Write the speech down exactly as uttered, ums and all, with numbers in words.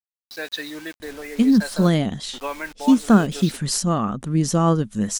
In the flash, he thought he foresaw the result of this.